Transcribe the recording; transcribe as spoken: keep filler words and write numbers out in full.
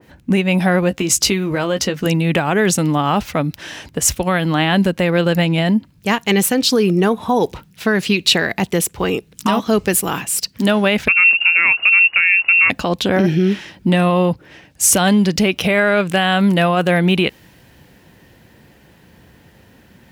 leaving her with these two relatively new daughters-in-law from this foreign land that they were living in. Yeah, and essentially no hope for a future at this point. Nope. All hope is lost. No way for culture, mm-hmm. no son to take care of them, no other immediate